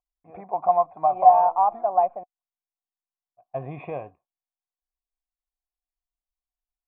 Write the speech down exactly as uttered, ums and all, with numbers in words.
People come up to my yeah, father. Yeah, after life. And as he should.